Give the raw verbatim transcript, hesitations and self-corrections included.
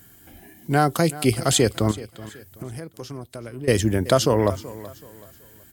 Nämä kaikki asiat on, on helppo sanoa tällä yleisyyden tasolla.